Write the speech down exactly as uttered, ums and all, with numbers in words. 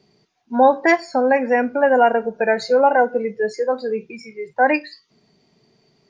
Moltes són l'exemple de la recuperació o la reutilització dels edificis històrics.